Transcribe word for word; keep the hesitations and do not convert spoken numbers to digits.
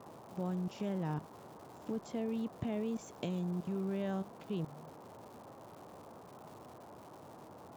Bonjela, Furtere Paris and Urea Cream.